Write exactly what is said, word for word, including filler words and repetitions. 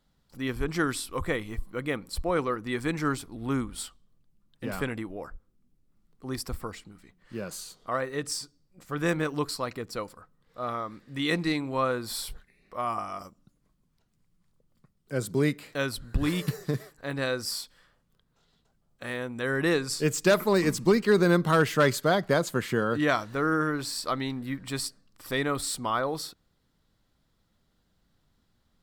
The Avengers, okay, if, again, spoiler, the Avengers lose yeah. Infinity War. At least the first movie. Yes. All right, it's for them, it looks like it's over. Um, the ending was... Uh, as bleak. As bleak and as... And there it is. It's definitely, it's bleaker than Empire Strikes Back, that's for sure. Yeah, there's, I mean, you just, Thanos smiles.